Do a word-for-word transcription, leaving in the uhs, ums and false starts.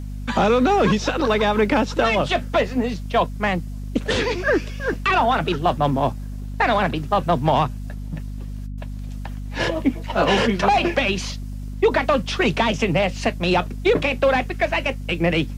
I don't know. He sounded like Abbott and Costello. Mind your business, joke man. I don't want to be loved no more. I don't want to be loved no more. Play bass. You got those three guys in there set me up. You can't do that because I get dignity.